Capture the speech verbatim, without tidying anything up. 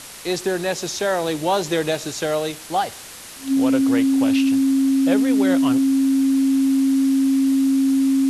is there necessarily, was there necessarily life? What a great question. Everywhere on